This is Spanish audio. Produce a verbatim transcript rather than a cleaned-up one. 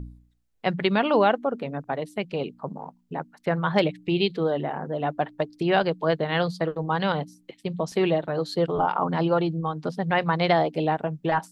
En primer lugar, porque me parece que el- como la cuestión más del espíritu, de la, de la perspectiva que puede tener un ser humano, es, es imposible reducirla a un algoritmo, entonces no hay manera de que la reemplace.